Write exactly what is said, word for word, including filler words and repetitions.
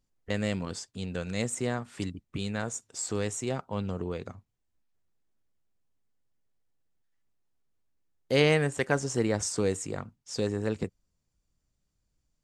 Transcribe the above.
Tenemos Indonesia, Filipinas, Suecia o Noruega. En este caso sería Suecia. Suecia es el que